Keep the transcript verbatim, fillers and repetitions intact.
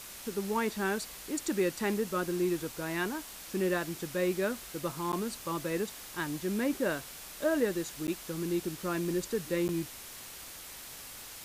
That the White House is to be attended by the leaders of Guyana, Trinidad and Tobago, the Bahamas, Barbados and Jamaica. Earlier this week, Dominican Prime Minister Dame